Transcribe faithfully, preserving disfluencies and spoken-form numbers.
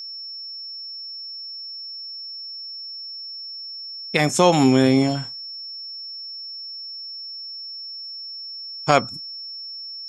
แกงส้มอะไรเงี้ยครับ